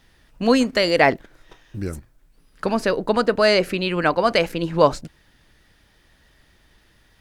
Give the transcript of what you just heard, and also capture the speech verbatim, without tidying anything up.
muy integral. Bien. ¿Cómo, se, ¿Cómo te puede definir uno? ¿Cómo te definís vos?